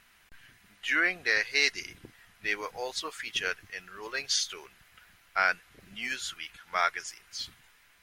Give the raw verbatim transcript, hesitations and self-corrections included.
During their heyday, they were also featured in "Rolling Stone" and "Newsweek" magazines.